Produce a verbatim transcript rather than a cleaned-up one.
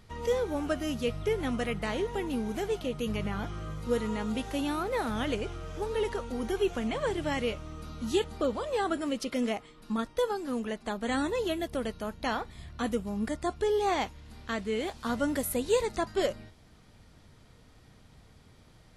ஒன்பது எட்டு நம்பரை டயல் பண்ணி உதவி கேட்டீங்கன்னா ஒரு நம்பிக்கையான ஆளு உங்களுக்கு உதவி பண்ண வருவாரு. எப்பவும் ஞாபகம் வச்சுக்கோங்க, மத்தவங்க உங்களை தவறான எண்ணத்தோட தொட்டா அது உங்க தப்பு இல்ல, அது அவங்க செய்யற தப்பு.